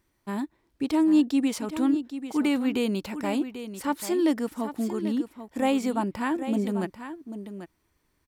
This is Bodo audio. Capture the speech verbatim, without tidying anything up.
बिथांनि गिबि सावथुन कूडेविडेनि थाखाय साबसिन लोगो फावखुंगुरनि रायजो बान्था मोनदोंमोन।